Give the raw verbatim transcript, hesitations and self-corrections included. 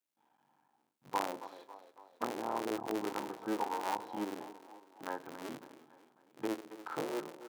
but right now they hold the number three overall seed in American League. They could